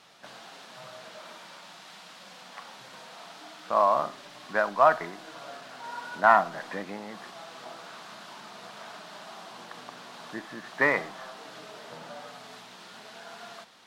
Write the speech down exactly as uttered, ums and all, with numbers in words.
So they have got it. Now they are taking it. This is stage.